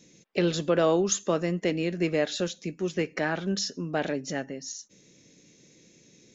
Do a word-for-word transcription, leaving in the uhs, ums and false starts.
Els brous poden tenir diversos tipus de carns barrejades.